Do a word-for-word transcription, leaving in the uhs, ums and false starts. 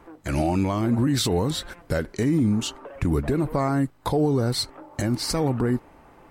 an online resource that aims to identify, coalesce, and celebrate